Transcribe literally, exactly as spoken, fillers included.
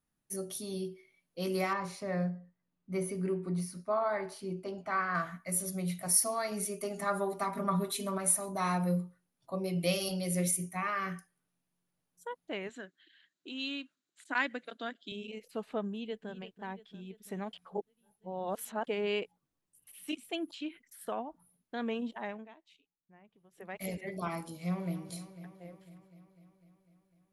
o que ele acha desse grupo de suporte, tentar essas medicações e tentar voltar para uma rotina mais saudável, comer bem, me exercitar. Certeza. E saiba que eu tô aqui, sua família também tá aqui, você não ficou só, porque se sentir só também já é um gatilho, né? Que você vai É verdade, realmente.